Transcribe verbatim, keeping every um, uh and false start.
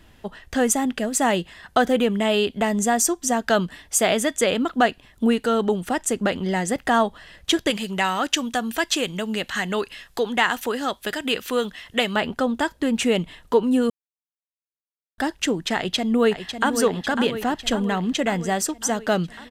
Thời gian kéo dài, ở thời điểm này đàn gia súc gia cầm sẽ rất dễ mắc bệnh, nguy cơ bùng phát dịch bệnh là rất cao. Trước tình hình đó, Trung tâm Phát triển Nông nghiệp Hà Nội cũng đã phối hợp với các địa phương đẩy mạnh công tác tuyên truyền cũng như các chủ trại chăn nuôi áp dụng các biện pháp chống nóng cho đàn gia súc gia cầm.